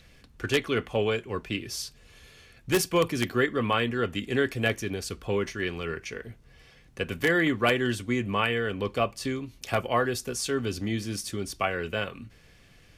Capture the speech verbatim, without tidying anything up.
particular poet or piece. This book is a great reminder of the interconnectedness of poetry and literature, that the very writers we admire and look up to have artists that serve as muses to inspire them.